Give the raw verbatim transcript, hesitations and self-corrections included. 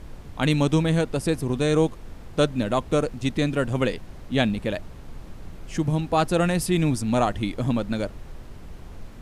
आणि मधुमेह तसेच हृदयरोग तज्ज्ञ डॉक्टर जितेंद्र ढवळे यांनी केलाय। शुभम पाचरणे, सी न्यूज मराठी, अहमदनगर।